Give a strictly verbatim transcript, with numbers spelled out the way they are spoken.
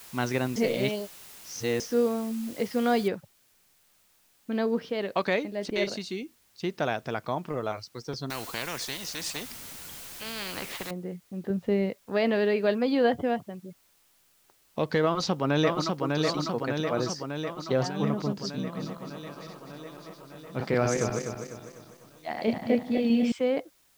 Más grande. Eh, es, un, es un hoyo. Un agujero. Ok, en la sí, tierra. sí, sí. Sí, te la, te la compro. La respuesta es un agujero, sí, sí, sí. Mm, excelente. Entonces, bueno, pero igual me ayudaste bastante. Ok, vamos a ponerle, vamos a ponerle, vamos a ponerle, vamos a ponerle, uno punto cinco. Ok, va, va, va. Este aquí dice